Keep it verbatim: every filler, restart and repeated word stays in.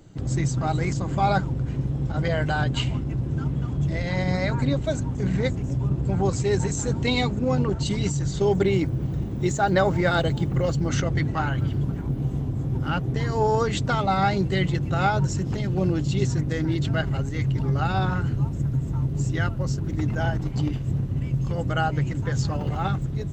Vocês falam aí, só fala a verdade. É, eu queria fazer, ver com vocês se você tem alguma notícia sobre esse anel viário aqui próximo ao Shopping Park. Até hoje está lá interditado. Se tem alguma notícia, o D E N I T vai fazer aquilo lá. Se há possibilidade de cobrar daquele pessoal lá, porque